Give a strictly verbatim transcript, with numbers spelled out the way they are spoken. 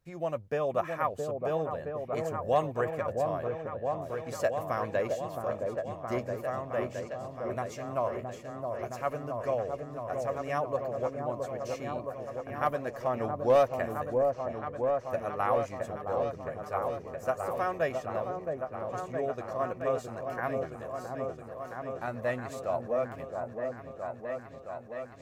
If you want to build a house, a building, it's one brick at a time. You set the foundations first, you dig the foundations, and that's your knowledge. That's having the goal, that's having the outlook of what you want to achieve, and having the kind of work ethic that allows you to build and brings out. That's the foundation level. Just you're the kind of person that can do this. And then you start working.